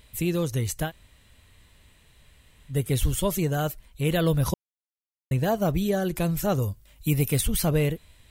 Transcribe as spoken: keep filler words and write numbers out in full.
convencidos de estar de que su sociedad era lo mejor que la humanidad había alcanzado y de que su saber